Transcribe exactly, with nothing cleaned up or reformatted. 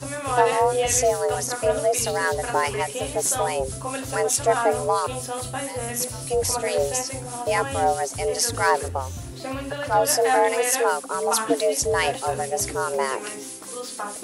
The whole ceiling was speedily surrounded by heads of the slain. When stripping locked and smoking streams, the uproar was indescribable. The close and burning smoke almost produced night over this combat.